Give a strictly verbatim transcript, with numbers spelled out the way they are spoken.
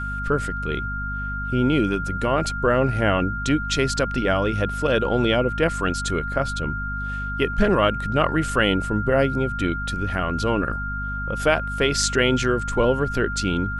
perfectly. He knew that the gaunt brown hound Duke chased up the alley had fled only out of deference to a custom. Yet Penrod could not refrain from bragging of Duke to the hound's owner. A fat-faced stranger of twelve or thirteen,